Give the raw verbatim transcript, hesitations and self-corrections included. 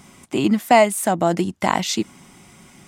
felszabadítási